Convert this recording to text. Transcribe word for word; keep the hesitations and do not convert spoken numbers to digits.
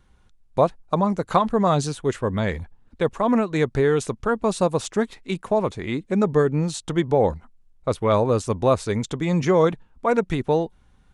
But among the compromises which were made, there prominently appears the purpose of a strict equality in the burdens to be borne, as well as the blessings to be enjoyed by the people